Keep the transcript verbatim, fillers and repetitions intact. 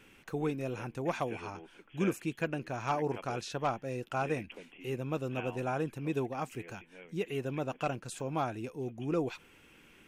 ka weyn ee lahanta waxa uu ahaa gulufkii ka dhanka ahaa ururka al-shabaab ee ay qaadeen ciidamada nabad ilaalinta midowda Afrika iyo ciidamada qaranka Soomaaliya oo guulo wax